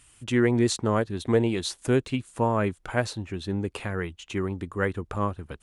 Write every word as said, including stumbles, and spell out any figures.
During this night, as many as thirty-five passengers in the carriage during the greater part of it